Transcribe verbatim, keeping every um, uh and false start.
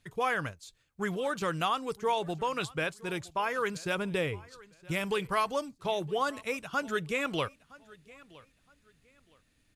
Requirements. Rewards are non-withdrawable bonus bets that expire in seven days. Gambling problem? Call one eight hundred gambler.